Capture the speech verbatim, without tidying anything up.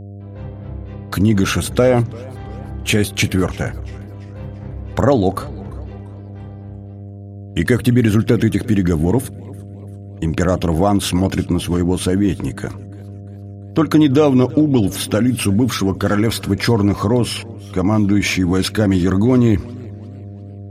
Книга шестая, часть четвертая. Пролог. И как тебе результаты этих переговоров? Император Ван смотрит на своего советника. Только недавно убыл в столицу бывшего королевства Черных Роз командующий войсками Ергонии